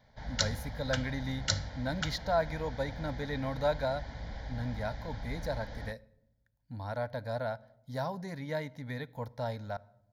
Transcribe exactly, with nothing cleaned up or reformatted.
Bicycle ಅಂಗಡಿಲಿ ನಂಗಿಷ್ಟ ಆಗಿರೋ ಬೈಕ್ನ ಬೆಲೆ ನೋಡಿದಾಗ ನಂಗೆ ಯಾಕೋ ಬೇಜಾರಾಗ್ತಿದೆ. ಮಾರಾಟಗಾರ ಯಾವುದೇ ರಿಯಾಯಿತಿ ಬೇರೆ ಕೊಡ್ತಾ ಇಲ್ಲ.